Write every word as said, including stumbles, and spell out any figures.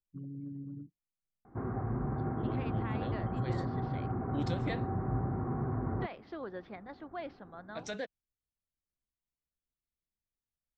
嗯，你可以猜一个，你觉得会是是谁？武则天对，是武则天，但是为什么啊？呢？真的